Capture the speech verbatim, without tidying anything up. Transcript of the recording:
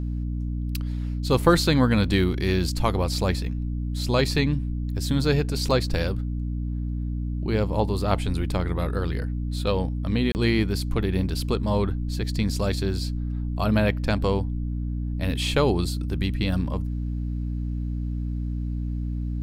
So the first thing we're going to do is talk about slicing. Slicing, as soon as I hit the slice tab, we have all those options we talked about earlier. So immediately this put it into split mode, sixteen slices, automatic tempo, and it shows the B P M of